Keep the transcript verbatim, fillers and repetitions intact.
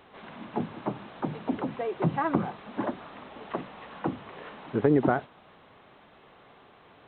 to save the camera. The thing about